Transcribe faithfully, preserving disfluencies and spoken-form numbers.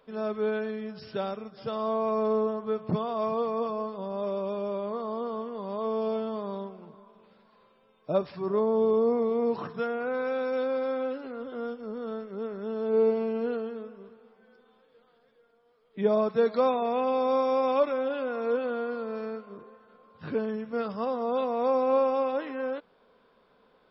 لبه سر تا به پا افروخته یادگار خیمه ها